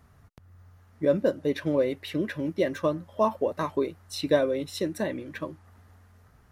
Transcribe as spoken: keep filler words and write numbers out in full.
原本被称为平城电川花火大会，其改为现在名称。